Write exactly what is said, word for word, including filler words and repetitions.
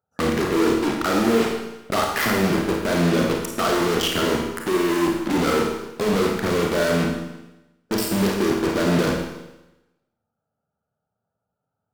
So I'm not that kind of defender, but stylish, kind of cool, you know, almost kind of um, dismissive defender.